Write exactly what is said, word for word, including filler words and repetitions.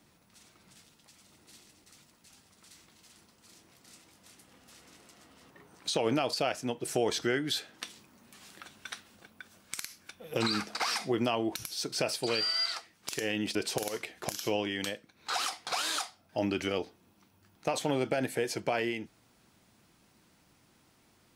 So we're now tightening up the four screws, and we've now successfully changed the torque control unit on the drill. That's one of the benefits of buying